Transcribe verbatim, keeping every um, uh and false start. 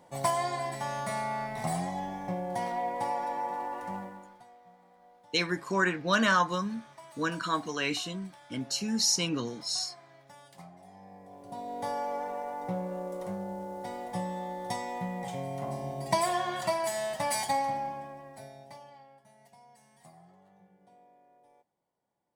They recorded one album, one compilation, and two singles.